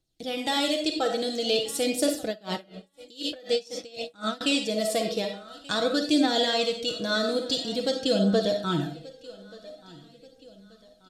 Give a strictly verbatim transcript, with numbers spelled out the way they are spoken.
രണ്ടായിരത്തി പതിനൊന്നിലെ സെൻസസ് പ്രകാരം ഈ പ്രദേശത്തെ ആകെ ജനസംഖ്യ അറുപത്തിനാലായിരത്തി നാനൂറ്റി ഇരുപത്തി ഒൻപത് ആണ്.